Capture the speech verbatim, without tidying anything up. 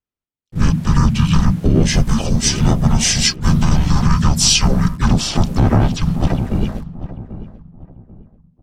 Metterete di riposo per consigliare e sospendere le irrigazioni e raffreddare la temperatura.